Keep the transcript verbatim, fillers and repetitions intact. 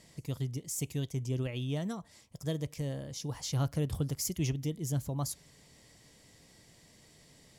السيكوريتي السيكوريتي ديالو عيانه يقدر داك شي واحد شي هاكر يدخل داك السيت ويجبد ديال لي انفورماسيون